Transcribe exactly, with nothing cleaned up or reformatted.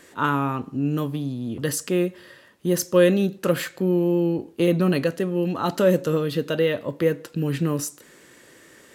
a nový desky je spojený trošku jedno negativum a to je to, že tady je opět možnost